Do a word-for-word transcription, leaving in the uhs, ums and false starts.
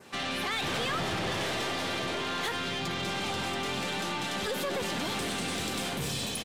嘘でしょ。